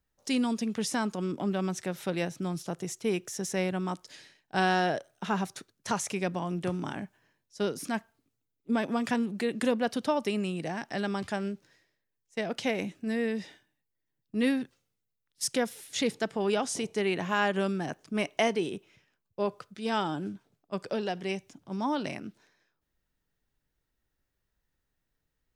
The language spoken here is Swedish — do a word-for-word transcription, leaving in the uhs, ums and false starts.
åttio någonting procent om, om man ska följa någon statistik så säger de att uh, har haft taskiga barndomar. Så snack, man, man kan grubbla totalt in i det eller man kan säga okej, okay, nu, nu ska jag skifta på. Jag sitter i det här rummet med Eddie och Björn och Ulla-Britt och Malin.